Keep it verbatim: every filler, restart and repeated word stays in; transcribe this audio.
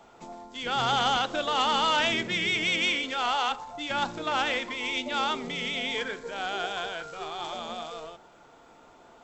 Iath-lai vinya, iath-lai vinya mirdada.